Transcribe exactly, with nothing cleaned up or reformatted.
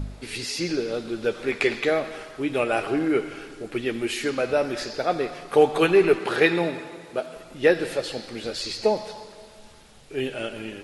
Difficile hein, d'appeler quelqu'un, oui, dans la rue, on peut dire monsieur, madame, et cetera. Mais quand on connaît le prénom, bah, il y a de façon plus insistante une, une,